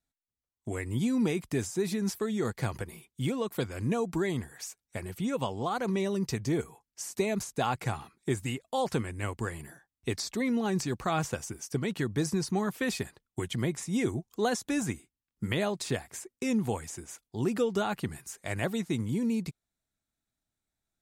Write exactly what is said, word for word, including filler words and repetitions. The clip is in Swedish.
When you make decisions for your company, you look for the no-brainers. And if you have a lot of mailing to do, Stamps dot com is the ultimate no-brainer. It streamlines your processes to make your business more efficient, which makes you less busy. Mail checks, invoices, legal documents, and everything you need to